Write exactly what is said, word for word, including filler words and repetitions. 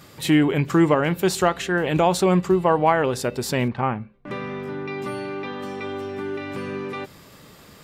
to improve our infrastructure and also improve our wireless at the same time.